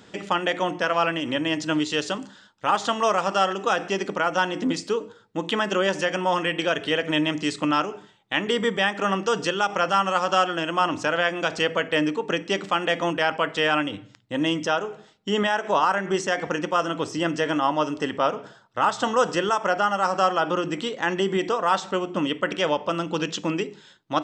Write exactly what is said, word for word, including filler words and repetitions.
Fund account తెరవాలని నిర్ణయించడం విశేషం. రాష్ట్రంలో రహదారులకు అత్యధిక ప్రాధాన్యతనిస్తూ ముఖ్యమంత్రి వైఎస్ జగన్మోహన్ రెడ్డి గారు కీలక నిర్ణయం తీసుకున్నారు. ఎన్డీబీ బ్యాంక్ రుణంతో జిల్లా ప్రధాన రహదారుల నిర్మాణం శరవేగంగా చేపట్టేందుకు ప్రత్యేక ఫండ్ అకౌంట్ ఏర్పాటు చేయాలని నిర్ణయించారు. ఈ మేరకు ఆర్ అండ్ బి శాఖ ప్రతిపాదనకు సీఎం జగన్ ఆమోదం తెలిపారు. రాష్ట్రంలో జిల్లా ప్రధాన రహదారుల అభివృద్ధికి ఎన్డీబీతో రాష్ట్ర ప్రభుత్వం ఇప్పటికే ఒప్పందం కుదుర్చుకుంది.